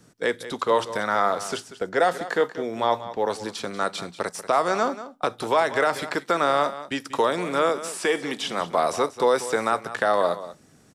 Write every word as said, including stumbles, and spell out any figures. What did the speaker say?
Ето тук е още една същата графика, по малко по-различен начин представена, а това е графиката на биткоин на седмична база, т.е. една такава